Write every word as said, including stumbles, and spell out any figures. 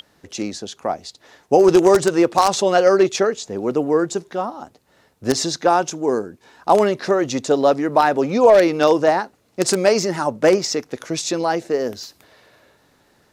Jesus Christ. What were the words of the apostle in that early church? They were the words of God. This is God's Word. I want to encourage you to love your Bible. You already know that. It's amazing how basic the Christian life is.